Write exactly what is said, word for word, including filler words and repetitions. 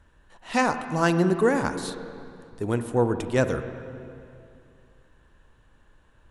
Hat lying in the grass. They went forward together.